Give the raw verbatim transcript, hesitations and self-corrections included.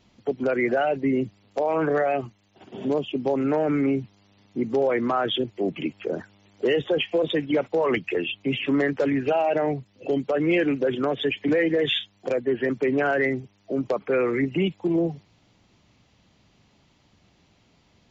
popularidade, honra nosso bom nome e boa imagem pública. Estas forças diabólicas instrumentalizaram companheiros das nossas fileiras para desempenharem um papel ridículo